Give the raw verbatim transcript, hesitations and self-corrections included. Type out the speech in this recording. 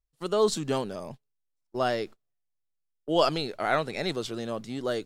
for those who don't know, like, well, I mean, I don't think any of us really know. Do you like